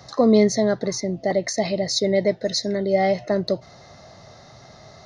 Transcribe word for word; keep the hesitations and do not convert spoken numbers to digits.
Comienzan a presentar exageraciones de personalidades tanto